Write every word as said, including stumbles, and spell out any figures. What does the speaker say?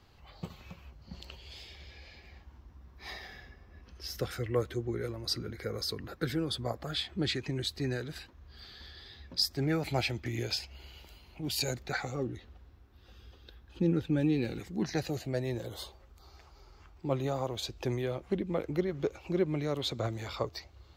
استغفر الله وتوبوا اليه اللهم صل عليك يا رسول الله. ألفين وسبعطاش ماشية اثنين وستين ألف ستمية واثناش امبياس، والسعر تاعها هاولي اثنين وثمانين ألف، قول ثلاثة وثمانين ألف. مليار وستمية، قريب قريب قريب مليار وسبعمية خاوتي.